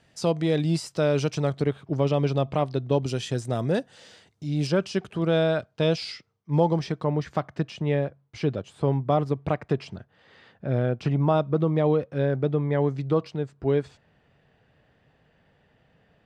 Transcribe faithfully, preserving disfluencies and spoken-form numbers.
sobie listę rzeczy, na których uważamy, że naprawdę dobrze się znamy i rzeczy, które też mogą się komuś faktycznie przydać, są bardzo praktyczne, czyli ma, będą miały, będą miały widoczny wpływ